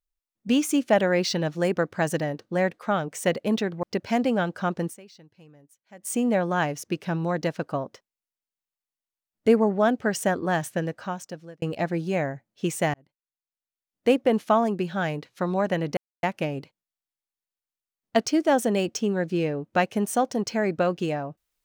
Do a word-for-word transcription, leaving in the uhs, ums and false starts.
B C Federation of Labour President Laird Cronk said injured workers, depending on compensation payments, had seen their lives become more difficult. They were one percent less than the cost of living every year, he said. They've been falling behind for more than a de- decade. A two thousand eighteen review by consultant Terry Boggio